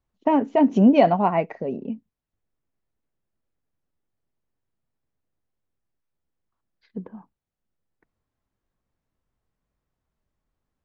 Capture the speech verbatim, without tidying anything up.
像像景点的话还可以。是的。